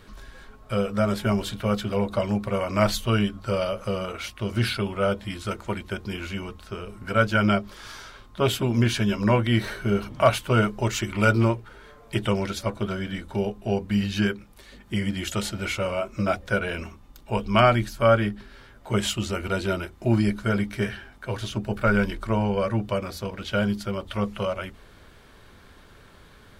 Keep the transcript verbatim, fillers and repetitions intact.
Danas imamo situaciju da lokalna uprava nastoji da što više uradi za kvalitetni život građana. To su mišljenja mnogih, a što je očigledno, i to može svako da vidi ko obiđe i vidi što se dešava na terenu. Od malih stvari koje su za građane uvijek velike, kao što su popravljanje krovova, rupa na saobraćajnicama, trotoara i